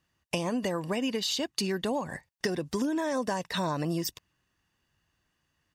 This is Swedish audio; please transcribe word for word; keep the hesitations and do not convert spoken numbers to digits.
And they're ready to ship to your door. Go to Blue Nile dot com and use